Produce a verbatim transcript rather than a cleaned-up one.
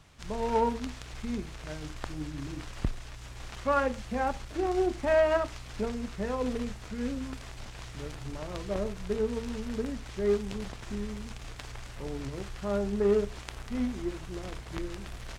bold she answered me. Cried, Captain, Captain, tell me true, does not our Billy sail with you? Oh, no, kindly, he is not here.